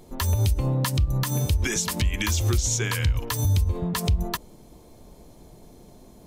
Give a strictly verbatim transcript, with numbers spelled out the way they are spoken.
This beat is for sale.